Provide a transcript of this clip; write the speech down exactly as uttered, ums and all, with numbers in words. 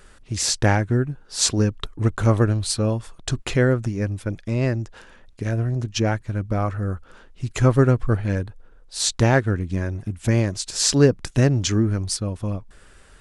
He staggered, slipped, recovered himself, took care of the infant, and, gathering the jacket about her, he covered up her head, staggered again, advanced, slipped, then drew himself up.